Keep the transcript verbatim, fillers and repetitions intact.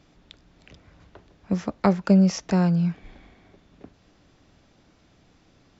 в афганистане